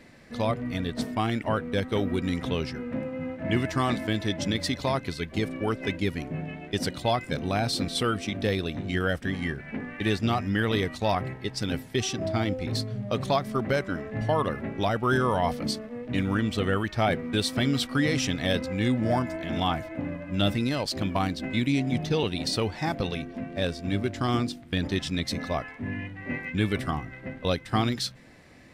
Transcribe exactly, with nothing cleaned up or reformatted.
Clock and its fine Art Deco wooden enclosure. Nuvitron's vintage Nixie clock is a gift worth the giving. It's a clock that lasts and serves you daily, year after year. It is not merely a clock, it's an efficient timepiece, a clock for bedroom, parlor, library, or office. In rooms of every type, this famous creation adds new warmth and life. Nothing else combines beauty and utility so happily as Nuvitron's vintage Nixie clock. Nuvitron, electronics